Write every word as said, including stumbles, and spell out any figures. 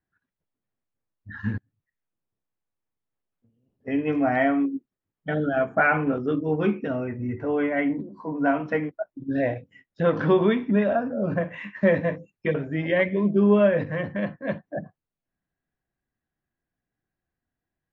Thế nhưng mà em em là fan của Djokovic rồi thì thôi anh cũng không dám tranh luận về Djokovic nữa kiểu gì anh cũng thua